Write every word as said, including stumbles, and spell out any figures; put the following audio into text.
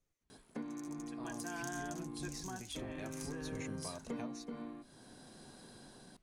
Took my time, took my chances. Zwischen Bad Hersfeld